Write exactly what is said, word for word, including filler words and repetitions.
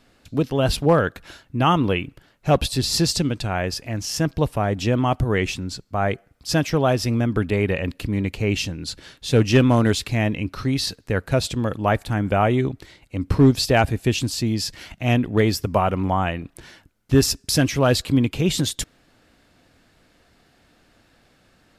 With less work, Nomly helps to systematize and simplify gym operations by centralizing member data and communications so gym owners can increase their customer lifetime value, improve staff efficiencies, and raise the bottom line. This centralized communications tool